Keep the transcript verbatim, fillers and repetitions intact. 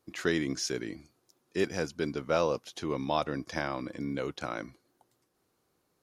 trading city, it has been developed to a modern town in no time.